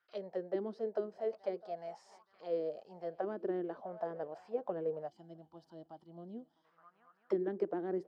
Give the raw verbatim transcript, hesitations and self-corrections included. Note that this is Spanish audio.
Entendemos entonces que a quienes eh, intentaba traer la Junta de Andalucía con la eliminación del impuesto de patrimonio tendrán que pagar